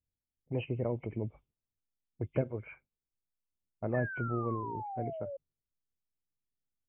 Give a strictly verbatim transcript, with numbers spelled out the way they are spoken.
ناس كتير أوي بتطلبها. والتبر، أنواع الطبول المختلفة.